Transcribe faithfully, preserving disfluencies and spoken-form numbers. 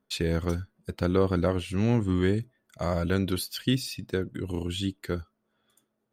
Thiers est alors largement vouée à l'industrie sidérurgique.